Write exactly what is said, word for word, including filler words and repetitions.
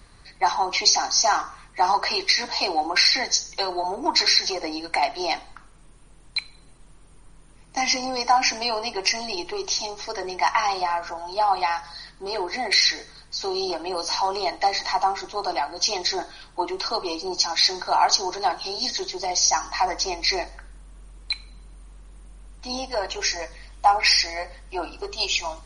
然后去想象，然后可以支配我们世呃我们物质世界的一个改变。但是因为当时没有那个真理，对天父的那个爱呀、荣耀呀没有认识，所以也没有操练。但是他当时做的两个见证，我就特别印象深刻，而且我这两天一直就在想他的见证。第一个就是当时有一个弟兄，